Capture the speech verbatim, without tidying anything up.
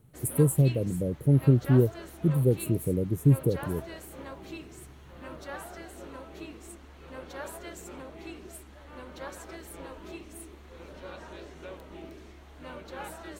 ist deshalb eine Balkonkultur mit wechselvoller Geschichte erklärt.